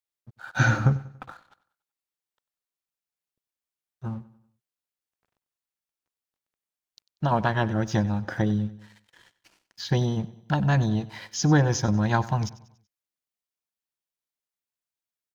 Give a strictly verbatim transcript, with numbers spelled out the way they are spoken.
嗯，那我大概了解了，可以。所以，那那你是为了什么要放弃